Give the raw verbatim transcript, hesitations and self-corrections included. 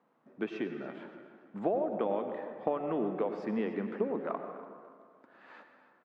bekymmer. Var dag har nog av sin egen plåga.